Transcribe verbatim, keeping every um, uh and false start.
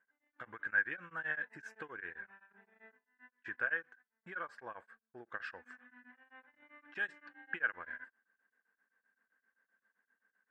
Обыкновенная история. Читает Ярослав Лукашов. Часть первая.